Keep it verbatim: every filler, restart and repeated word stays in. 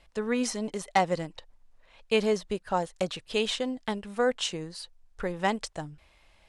The reason is evident. It is because education and virtues prevent them.